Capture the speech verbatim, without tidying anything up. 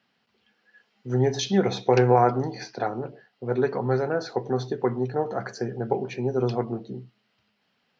Vnitřní rozpory vládních stran vedly k omezené schopnosti podniknout akci nebo učinit rozhodnutí.